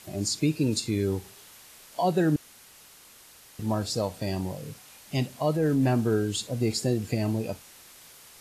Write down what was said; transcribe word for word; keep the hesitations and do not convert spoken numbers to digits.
and speaking to other members of the Marcel family and other members of the extended family of